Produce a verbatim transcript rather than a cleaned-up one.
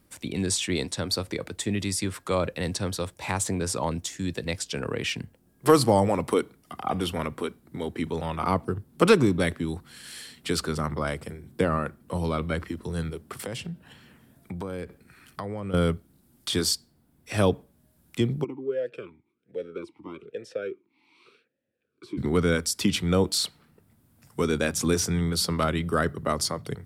the industry, in terms of the opportunities you've got, and in terms of passing this on to the next generation? First of all, I want to put, I just want to put more people on the opera, particularly black people, just because I'm black and there aren't a whole lot of black people in the profession. But I want to just help in whatever way I can, whether that's providing insight, excuse me, whether that's teaching notes, whether that's listening to somebody gripe about something,